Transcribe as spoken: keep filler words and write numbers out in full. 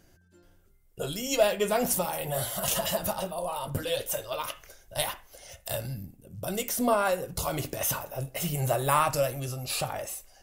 Lieber Gesangsverein, Blödsinn, oder? Naja, ähm, beim nächsten Mal träume ich besser. Dann esse ich einen Salat oder irgendwie so einen Scheiß.